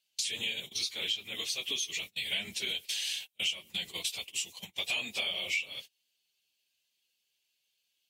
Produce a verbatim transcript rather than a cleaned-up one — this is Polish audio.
nie uzyskali żadnego statusu, żadnej renty, żadnego statusu kombatanta, że